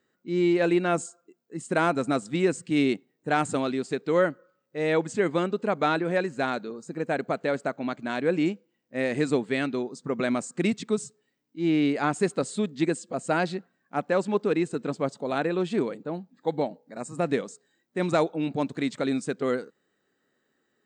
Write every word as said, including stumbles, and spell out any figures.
e ali nas estradas, nas vias que traçam ali o setor, é, observando o trabalho realizado. O secretário Patel está com o maquinário ali, é, resolvendo os problemas críticos, e a Sexta Sul, diga-se de passagem, até os motoristas do transporte escolar elogiou. Então, ficou bom, graças a Deus. Temos um ponto crítico ali no setor